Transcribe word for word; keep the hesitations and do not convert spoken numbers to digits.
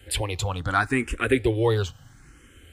twenty twenty. But I think I think the Warriors